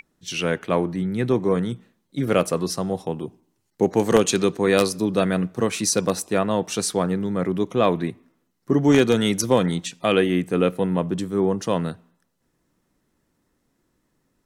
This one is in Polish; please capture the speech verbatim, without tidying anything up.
że Klaudii nie dogoni i wraca do samochodu. Po powrocie do pojazdu Damian prosi Sebastiana o przesłanie numeru do Klaudii. Próbuje do niej dzwonić, ale jej telefon ma być wyłączony.